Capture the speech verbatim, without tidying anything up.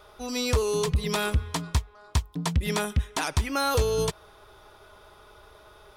Umi oh Pima, Pima, la Pima oh.